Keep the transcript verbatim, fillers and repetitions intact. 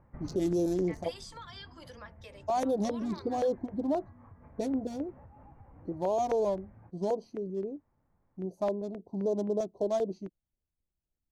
şeyleri insan... Değişime ayak uydurmak gerekiyor. Aynen, hem değişime ayak uydurmak hem de var olan zor şeyleri insanların kullanımına kolay bir şekilde